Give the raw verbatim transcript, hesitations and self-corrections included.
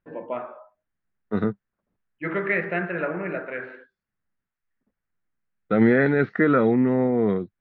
papá. Ajá. Yo creo que está entre la uno y la tres. También es que la uno